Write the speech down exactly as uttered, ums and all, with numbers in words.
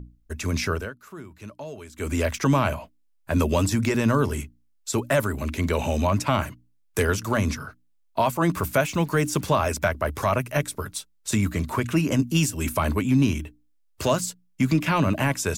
to ensure their crew can always go the extra mile, and the ones who get in early so everyone can go home on time. There's Grainger, offering professional-grade supplies backed by product experts so you can quickly and easily find what you need. Plus, you can count on access